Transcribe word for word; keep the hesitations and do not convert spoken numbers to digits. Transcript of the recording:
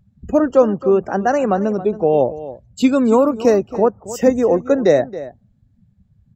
포를 좀 그 단단하게 만든 것도 있고 지금 요렇게 곧 색이 올 건데